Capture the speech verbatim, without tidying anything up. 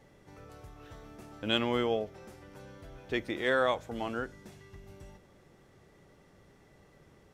And then we will take the air out from under it.